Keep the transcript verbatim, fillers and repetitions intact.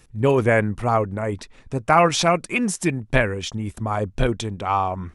Know then, proud knight, that thou shalt instant perish neath my potent arm.